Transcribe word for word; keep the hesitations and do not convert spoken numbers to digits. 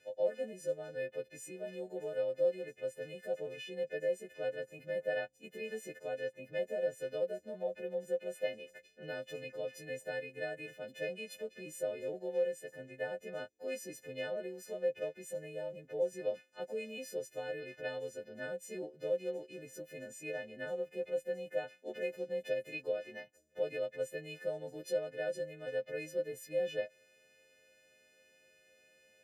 Organizovano je potpisivanje ugovora o dodjeli plastenika površine pedeset kvadratnih metara i trideset kvadratnih metara sa dodatnom opremom za plastenik. Načelnik općine Stari Grad Irfan Čengić potpisao je ugovore sa kandidatima koji su ispunjavali uslove propisane javnim pozivom, a koji nisu ostvarili pravo za donaciju, dodjelu ili sufinansiranje nabavke plastenika u prethodne četiri godine. Podjela plastenika omogućava građanima da proizvode svježe,